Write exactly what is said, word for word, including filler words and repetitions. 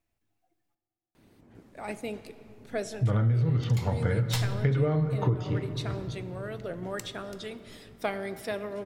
Dans la maison de son grand-père, Edward Cottier.